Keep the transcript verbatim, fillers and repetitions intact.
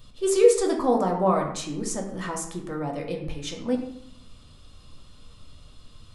He's used to the cold, I warrant you, said the housekeeper rather impatiently.